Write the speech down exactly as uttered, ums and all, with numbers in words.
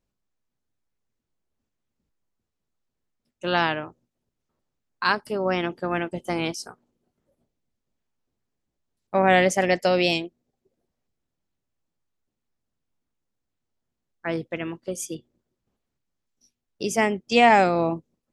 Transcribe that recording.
Claro. Ah, qué bueno, qué bueno que está en eso. Ojalá le salga todo bien. Ay, esperemos que sí. Y Santiago.